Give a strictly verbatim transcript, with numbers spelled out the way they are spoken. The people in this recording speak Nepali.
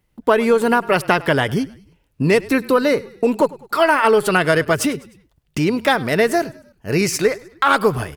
परियोजना प्रस्तावका लागि नेतृत्वले उनको कडा आलोचना गरेपछि टिमका म्यानेजर रिसले आगो भए।